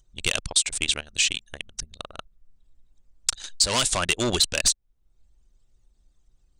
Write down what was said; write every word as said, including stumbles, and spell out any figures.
You get apostrophes around the sheet name and things like that. So I find it always best